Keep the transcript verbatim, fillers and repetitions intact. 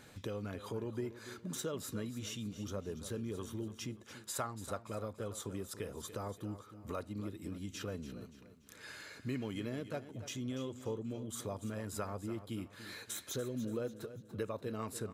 Smrtelné choroby musel s nejvyšším úřadem zemi rozloučit sám zakladatel sovětského státu Vladimír Iljič Lenin. Mimo jiné tak učinil formou slavné závěti z přelomu let devatenáct set